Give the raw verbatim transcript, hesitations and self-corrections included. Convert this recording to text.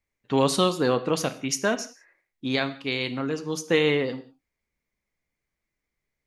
tuosos de otros artistas y aunque no les guste